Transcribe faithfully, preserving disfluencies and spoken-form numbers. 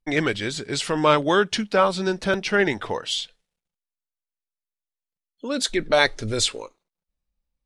images is from my Word two thousand ten training course. Let's get back to this one.